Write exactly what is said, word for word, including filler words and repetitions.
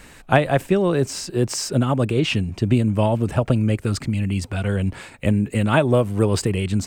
I, I feel it's it's an obligation to be involved with helping make those communities better. And, and, and I love real estate agents.